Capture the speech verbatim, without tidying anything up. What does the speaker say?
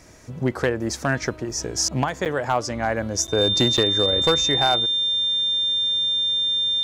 We created these furniture pieces. My favorite housing item is the D J Droid. First you have